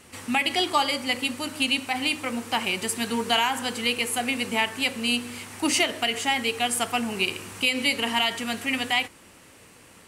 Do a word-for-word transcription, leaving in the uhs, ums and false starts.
Medical college Lakhimpur Kheri पहली प्रमुखता है, जिसमें दूर दराज व जिले के सभी विद्यार्थी अपनी कुशल परीक्षाएं देकर सफल होंगे। केंद्रीय गृह राज्य मंत्री ने बताया